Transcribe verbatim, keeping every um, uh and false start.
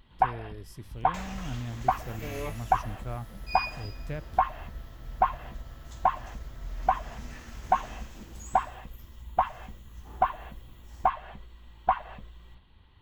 ספרייה, אני אמליץ על משהו שנקרא טאפ.